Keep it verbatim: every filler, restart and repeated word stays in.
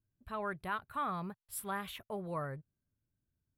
power dot com slash award.